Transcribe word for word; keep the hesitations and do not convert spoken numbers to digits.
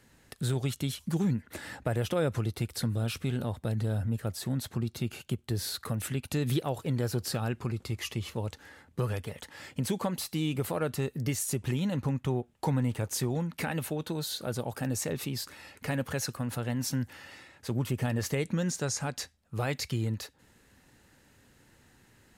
So richtig grün. Bei der Steuerpolitik zum Beispiel, auch bei der Migrationspolitik gibt es Konflikte, wie auch in der Sozialpolitik, Stichwort Bürgergeld. Hinzu kommt die geforderte Disziplin in puncto Kommunikation. Keine Fotos, also auch keine Selfies, keine Pressekonferenzen, so gut wie keine Statements. Das hat weitgehend